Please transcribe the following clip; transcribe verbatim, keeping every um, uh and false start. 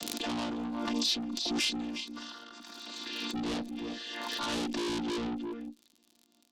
평화로 말씀 주시네. 아이들을